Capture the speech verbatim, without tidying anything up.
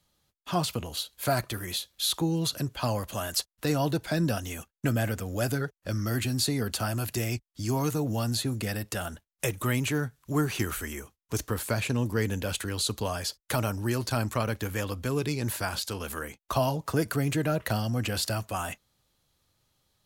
Hospitals, factories, schools, and power plants, they all depend on you. No matter the weather, emergency, or time of day, you're the ones who get it done. At Grainger, we're here for you. With professional-grade industrial supplies, count on real-time product availability and fast delivery. Call, click Grainger dot com, or just stop by.